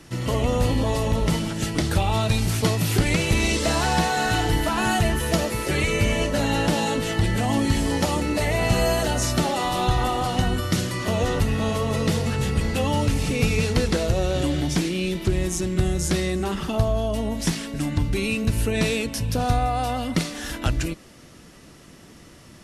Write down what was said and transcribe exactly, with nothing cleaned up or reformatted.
In our homes, no more being afraid to talk.